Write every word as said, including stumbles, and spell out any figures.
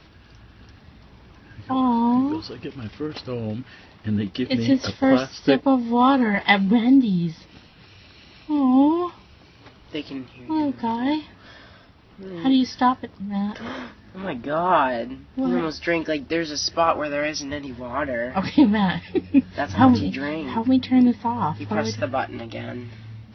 Aww. He goes, I get my first home, and they give it's me a plastic... It's his first sip of water at Wendy's. Aww. They can hear you. Little guy. Mm. How do you stop it, Matt? Oh my god. What? You almost drink, like, there's a spot where there isn't any water. Okay, Matt. That's how much you drink. How do we turn this off? You press the button again.